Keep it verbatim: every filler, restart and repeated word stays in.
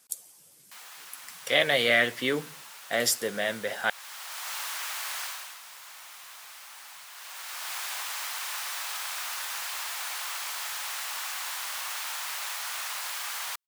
"Can I help you?" asked the man behind.